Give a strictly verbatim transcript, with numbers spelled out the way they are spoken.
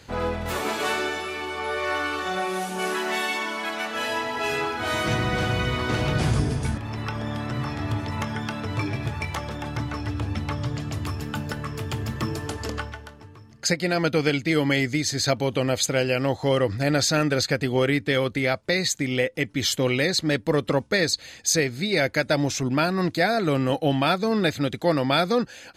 Ξεκινάμε το δελτίο με ειδήσεις από τον Αυστραλιανό χώρο. Ένας άντρας κατηγορείται ότι απέστειλε επιστολές με προτροπές σε βία κατά μουσουλμάνων και άλλων ομάδων, εθνοτικών ομάδων,